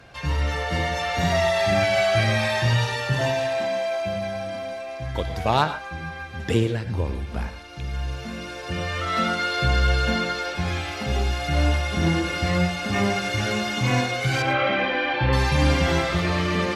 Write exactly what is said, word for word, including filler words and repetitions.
Kod dva bela goluba.